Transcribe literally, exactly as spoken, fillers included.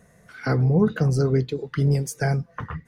have more conservative opinions than